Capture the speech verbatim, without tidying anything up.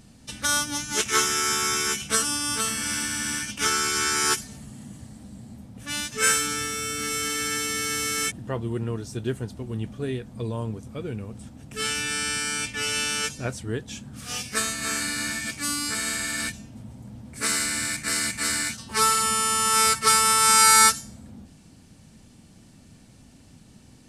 You probably wouldn't notice the difference, but when you play it along with other notes, that's rich.